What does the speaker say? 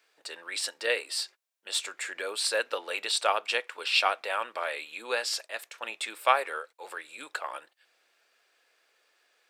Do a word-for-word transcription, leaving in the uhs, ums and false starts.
In recent days, Mister Trudeau said the latest object was shot down by a U S F twenty-two fighter over Yukon.